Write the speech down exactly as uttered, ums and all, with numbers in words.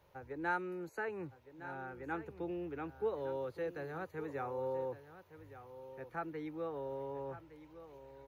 Việt Nam xanh, à, Việt Nam tập trung, Việt Nam quốc ở sẽ tại sao thế bây giờ thể tham thì vừa